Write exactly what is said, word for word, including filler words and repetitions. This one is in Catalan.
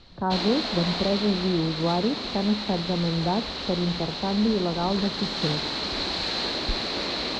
Casos d'empreses i usuaris que han estat demandats per intercanvi il·legal de fitxers.